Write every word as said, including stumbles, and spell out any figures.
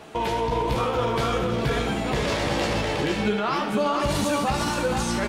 In de naam van onze vaders.